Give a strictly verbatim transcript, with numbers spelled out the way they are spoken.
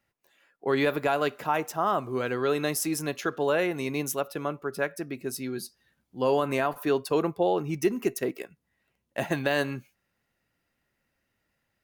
Or you have a guy like Kai Tom, who had a really nice season at triple A, and the Indians left him unprotected because he was low on the outfield totem pole, and he didn't get taken. And then